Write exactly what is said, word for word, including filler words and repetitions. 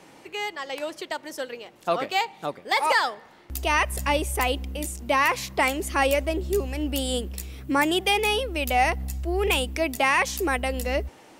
நல்லா யோசிச்சிட்டு அப்படி சொல்றீங்க. Okay? Okay. Let's go. Cat's eyesight is dash times higher than human being. மனிதனை விட பூனைக்கு dash மடங்கு